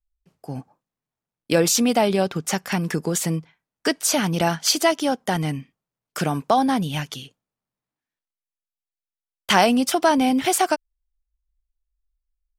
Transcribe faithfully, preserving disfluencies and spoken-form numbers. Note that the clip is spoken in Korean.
고 열심히 달려 도착한 그곳은 끝이 아니라 시작이었다는 그런 뻔한 이야기. 다행히 초반엔 회사가